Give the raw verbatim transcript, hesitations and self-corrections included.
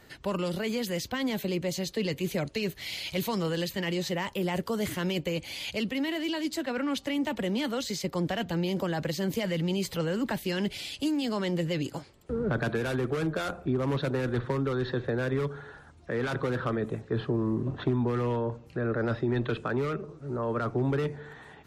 por los reyes de España, Felipe sexto y Leticia Ortiz. El fondo del escenario será el Arco de Jamete. El primer edil ha dicho que habrá unos treinta premiados y se contará también con la presencia del ministro de Educación, Íñigo Méndez de Vigo. La Catedral de Cuenca, y vamos a tener de fondo de ese escenario el Arco de Jamete, que es un símbolo del Renacimiento español, una obra cumbre,